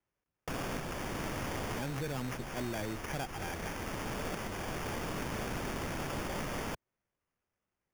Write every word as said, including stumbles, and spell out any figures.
an zira musu ƙwallaye tara a raga.